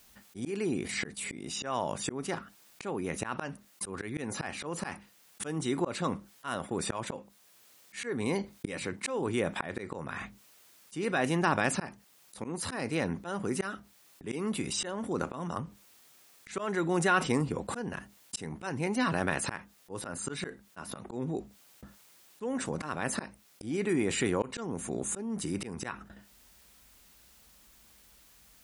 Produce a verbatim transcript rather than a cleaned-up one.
一律是取消休假，昼夜加班，组织运菜收菜，分级过秤，按户销售。市民也是昼夜排队购买，几百斤大白菜从菜店搬回家，邻居相互的帮忙。双职工家庭有困难，请半天假来买菜，不算私事，那算公务。冬储大白菜一律是由政府分级定价，